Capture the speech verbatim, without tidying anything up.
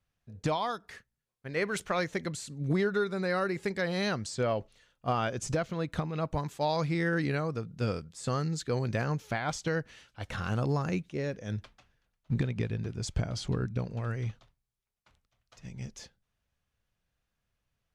dark. My neighbors probably think I'm weirder than they already think I am. So uh, it's definitely coming up on fall here. You know, the, the sun's going down faster. I kind of like it. And I'm going to get into this password. Don't worry. Dang it.